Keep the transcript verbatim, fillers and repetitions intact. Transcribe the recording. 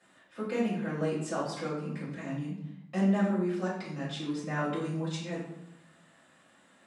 forgetting her late self-stroking companion and never reflecting that she was now doing what she had